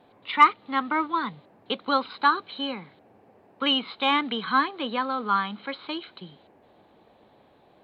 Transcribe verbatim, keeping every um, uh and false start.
Track number one. It will stop here. Please stand behind the yellow line for safety.